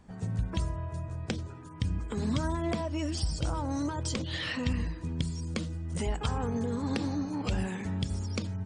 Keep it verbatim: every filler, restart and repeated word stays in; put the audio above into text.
I wanna love you so much it hurts. There are no